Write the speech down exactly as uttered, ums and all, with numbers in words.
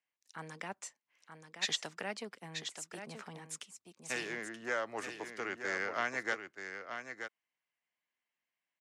Анна Гат, Krzysztof Gradziuk and Zbigniew Chojnacki. Я можу повторити. Аня Гат.